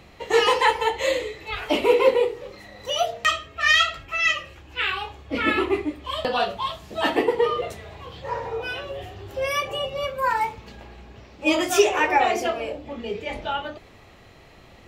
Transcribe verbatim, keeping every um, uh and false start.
ये त छि आका भइसक्यो पुडले त्यस्तो अब